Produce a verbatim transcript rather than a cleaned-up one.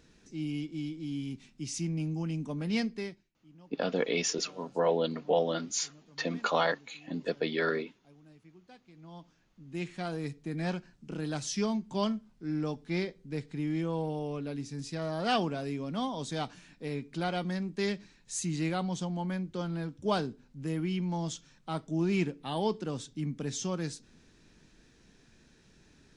y, y, y, y sin ningún inconveniente. The other aces were Roland Wollens, Tim Clark, and Pippa Uri. Alguna dificultad que no deja de tener relación con lo que describió la licenciada Daura, digo, ¿no? O sea, eh, claramente si llegamos a un momento en el cual debimos acudir a otros impresores